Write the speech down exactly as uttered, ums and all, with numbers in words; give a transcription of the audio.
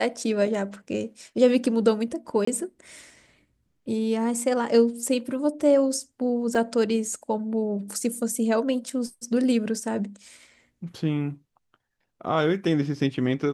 expectativa já, porque eu já vi que mudou muita coisa. E, ai, sei lá, eu sempre vou ter os, os atores como se fosse realmente os do livro, sabe? Sim. Ah, eu entendo esse sentimento.